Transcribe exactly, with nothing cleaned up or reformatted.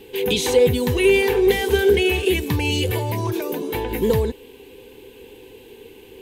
He said you will never leave me, oh no, no.